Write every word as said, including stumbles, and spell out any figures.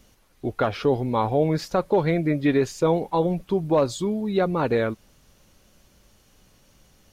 O cachorro marrom está correndo em direção a um tubo azul e amarelo.